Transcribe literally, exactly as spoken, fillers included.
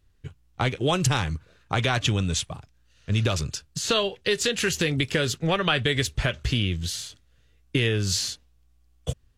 I one time I got you in this spot, and he doesn't. So it's interesting because one of my biggest pet peeves is